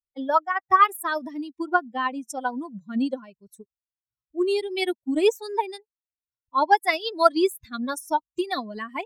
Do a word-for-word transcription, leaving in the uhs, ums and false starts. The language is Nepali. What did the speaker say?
लगातार सावधानीपूर्वक गाडी चलाउनु भनिरहेको छु। उनीहरू मेरो कुरै सुन्दैनन्। अब चाहिँ म रिस थाम्न सक्दिनँ होला है।